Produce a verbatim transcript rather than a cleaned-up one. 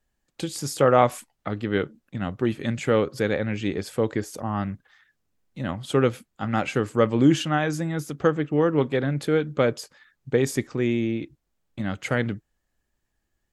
just to start off, I'll give you a you know brief intro. Zeta Energy is focused on, you know, sort of, I'm not sure if revolutionizing is the perfect word. We'll get into it, but basically, you know, trying to